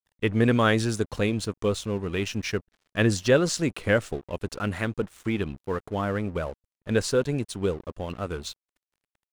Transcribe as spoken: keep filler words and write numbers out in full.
It minimizes the claims of personal relationship and is jealously careful of its unhampered freedom for acquiring wealth and asserting its will upon others.